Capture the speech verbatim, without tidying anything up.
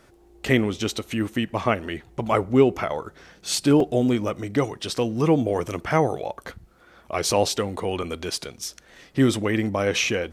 Kane was just a few feet behind me, but my willpower still only let me go at just a little more than a power walk. I saw Stone Cold in the distance. He was waiting by a shed,